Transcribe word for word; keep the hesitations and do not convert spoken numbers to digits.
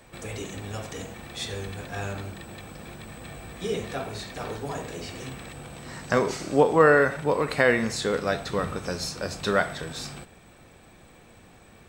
Read it and loved it. So um, yeah, that was that was why basically. Now, what were what were Kerry and Stuart like to work with as as directors?